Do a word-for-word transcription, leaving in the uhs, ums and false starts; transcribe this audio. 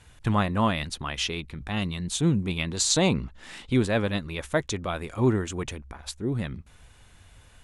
To my annoyance, my shade companion soon began to sing. He was evidently affected by the odors which had passed through him.